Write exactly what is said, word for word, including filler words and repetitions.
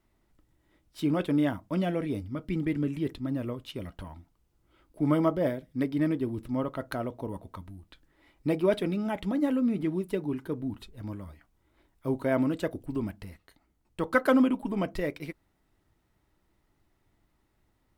Chieng' nowacho niya, onyalo rieny ma piny bed maliet manyalo chielo tong'. Kuom yo maber, ne gineno jawuoth moro kakalo korwako kabut. Ne giwacho ni ng'at manyalo miyo jawuoth cha gol kabut emoloyo. Auka yamo nochako kudho matek. To kaka nomedo kudho matek